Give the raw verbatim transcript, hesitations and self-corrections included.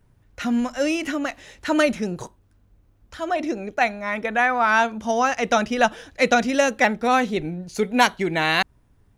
ทำเอ้ยทำไมทำไมถึงทำไมถึงแต่งงานกันได้วะเพราะว่าไอตอนที่เราไอตอนที่เลิกกันก็เห็นสุดหนักอยู่นะ